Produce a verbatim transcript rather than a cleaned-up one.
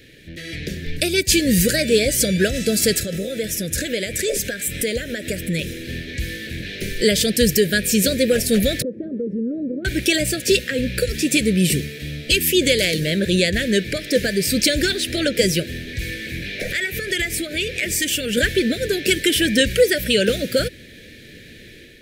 Elle est une vraie déesse en blanc dans cette robe renversante révélatrice par Stella McCartney. La chanteuse de vingt-six ans dévoile son ventre ferme dans une longue robe qu'elle a sortie à une quantité de bijoux. Et fidèle à elle-même, Rihanna ne porte pas de soutien-gorge pour l'occasion. À la fin de la soirée, elle se change rapidement dans quelque chose de plus affriolant encore.